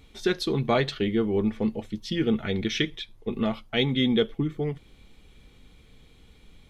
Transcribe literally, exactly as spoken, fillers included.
Aufsätze und Beiträge wurden von Offizieren eingeschickt und nach eingehender Prüfung